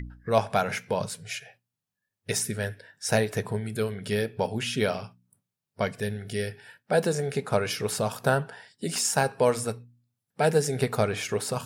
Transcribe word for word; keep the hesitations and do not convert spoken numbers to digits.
راه براش باز میشه. استیون سری تکون میده و میگه باهوشی ها. باگدن میگه بعد از اینکه کارش رو ساختم یکی صد بار زد بعد از اینکه کارش رو ساختم